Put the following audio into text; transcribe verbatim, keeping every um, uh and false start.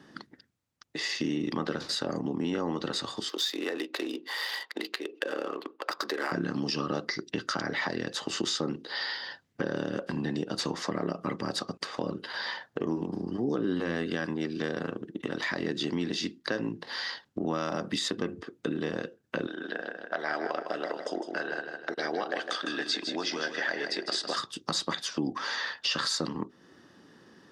في مدرسة عمومية ومدرسة خصوصية لكي لكي آه، أقدر على مجاراة إيقاع الحياة، خصوصا آه، أنني أتوفر على أربعة أطفال. هو ال- يعني ال- الحياة جميلة جدا، وبسبب ال- ال- العوائق العقو- العوائق التي أواجهها في حياتي أصبحت أصبحت شخصا